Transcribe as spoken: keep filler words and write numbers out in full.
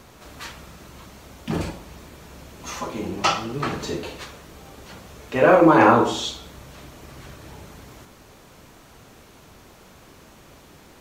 Fucking lunatic. Get out of my house.